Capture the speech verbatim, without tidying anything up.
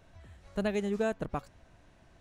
Tenaganya juga terpaksa